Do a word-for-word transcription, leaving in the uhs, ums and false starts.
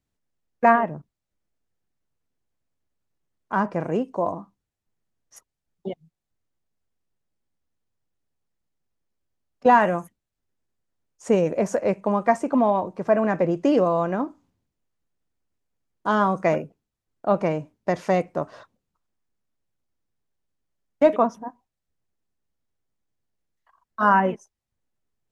Claro. Ah, qué rico. Bien. Claro, sí, es, es como casi como que fuera un aperitivo, ¿no? Ah, ok, ok, perfecto. ¿Qué cosa? Ay,